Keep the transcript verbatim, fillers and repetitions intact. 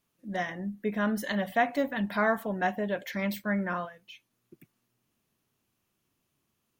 then, becomes an effective and powerful method of transferring knowledge.